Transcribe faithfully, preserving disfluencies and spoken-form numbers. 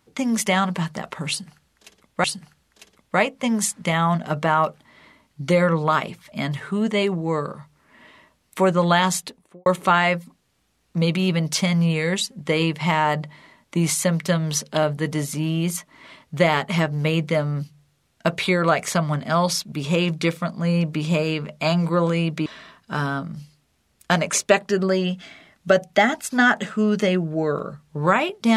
things down about that person. Write things down about their life and who they were. For the last four, five, maybe even ten years, they've had these symptoms of the disease that have made them appear like someone else, behave differently, behave angrily, be, um, unexpectedly. But that's not who they were. Write down